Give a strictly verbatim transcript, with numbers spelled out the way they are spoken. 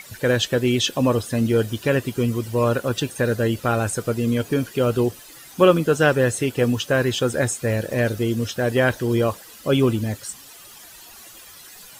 A kereskedés, a Marosszentgyörgyi Keleti Könyvudvar, a Csíkszeredai Pálász Akadémia könyvkiadó, valamint az Ábel Székely Mustár és az Eszter er vé mustár gyártója, a Jolimex.